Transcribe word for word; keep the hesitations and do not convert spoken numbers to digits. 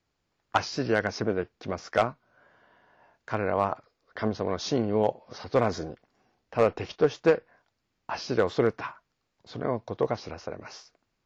アッシリアが攻めてきますが、彼らは神様の真意を悟らずに、ただ敵としてアッシリアを恐れた、そのようなことが知らされます。